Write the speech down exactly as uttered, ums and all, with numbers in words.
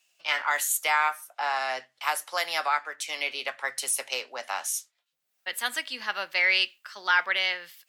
and our staff uh, has plenty of opportunity to participate with us. But it sounds like you have a very collaborative